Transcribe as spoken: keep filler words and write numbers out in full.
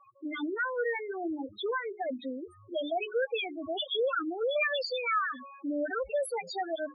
ನಮ್ಮ ಊರನ್ನು ಮೆಚ್ಚುವಂತದ್ದು ಎಲ್ಲರಿಗೂ ತಿಳಿದಿದೆ ಈ ಅಮೂಲ್ಯ ವಿಷಯ. ನೋಡೋಕೆ ಸ್ವಚ್ಛವಿರುತ್ತೆ,